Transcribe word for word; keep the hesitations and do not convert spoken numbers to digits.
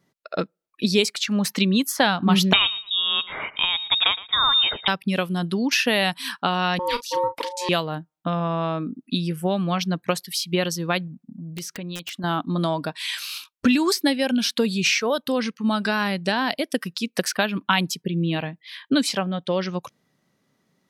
есть к чему стремиться, масштаб, масштаб неравнодушия, дело. И его можно просто в себе развивать бесконечно много. Плюс, наверное, что еще тоже помогает, да, это какие-то, так скажем, антипримеры. Ну, все равно тоже вокруг